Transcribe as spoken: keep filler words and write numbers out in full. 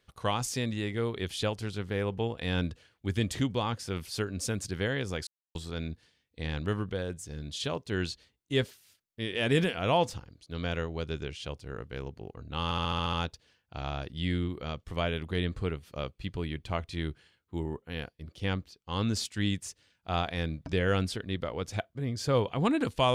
across San Diego if shelters are available, and within two blocks of certain sensitive areas like schools and, and riverbeds and shelters, if at, at all times, no matter whether there's shelter available or not. Uh, you uh, provided a great input of, of people you talked to who were uh, encamped on the streets uh, and their uncertainty about what's happening. So I wanted to follow